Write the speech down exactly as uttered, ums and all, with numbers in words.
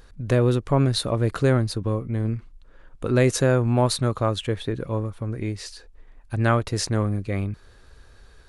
There was a promise of a clearance about noon, but later more snow clouds drifted over from the east, and now it is snowing again.